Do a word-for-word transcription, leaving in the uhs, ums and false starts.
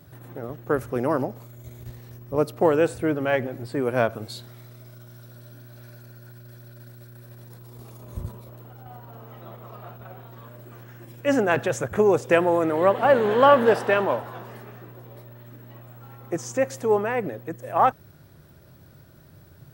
you know, perfectly normal. But let's pour this through the magnet and see what happens. Isn't that just the coolest demo in the world? I love this demo. It sticks to a magnet. It's